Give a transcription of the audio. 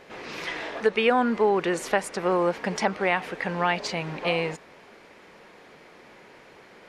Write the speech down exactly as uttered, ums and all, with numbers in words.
The Beyond Borders Festival of Contemporary African Writing is